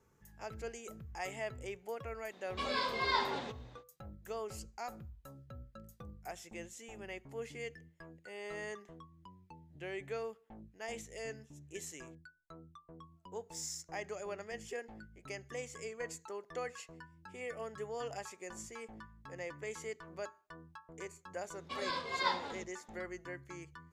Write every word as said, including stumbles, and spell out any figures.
Actually, I have a button right there. Goes up. As you can see when I push it, and there you go. Nice and easy. Oops, I do I want to mention you can place a redstone torch here on the wall, as you can see when I place it, but it doesn't break, so it is very derpy.